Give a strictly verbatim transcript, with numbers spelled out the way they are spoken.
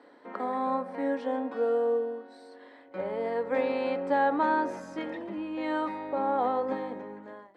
Confusion grows every time I see you falling.